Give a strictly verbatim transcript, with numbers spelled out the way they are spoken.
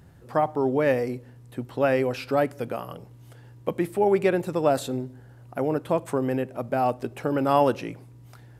proper way to play or strike the gong. But before we get into the lesson, I want to talk for a minute about the terminology.